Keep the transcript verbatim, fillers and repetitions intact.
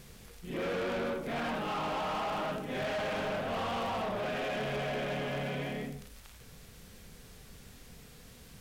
You cannot get away.